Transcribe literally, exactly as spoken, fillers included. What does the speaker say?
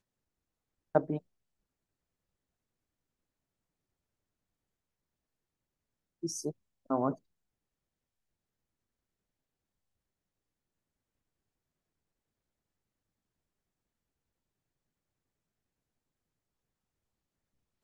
Capi- Sì, sì. No,